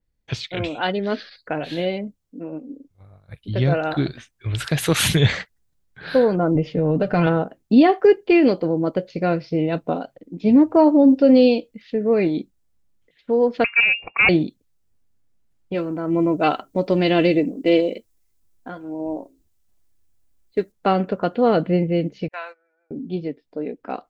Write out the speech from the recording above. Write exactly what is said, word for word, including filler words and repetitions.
確かに。うん、ありますからね。うん。まあだから、意訳、難しそうですね。そうなんですよ。だから、意訳っていうのともまた違うし、やっぱ字幕は本当にすごい創作深いようなものが求められるので、あの、出版とかとは全然違う技術というか、